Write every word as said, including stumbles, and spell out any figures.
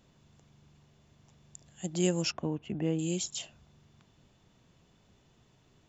а девушка у тебя есть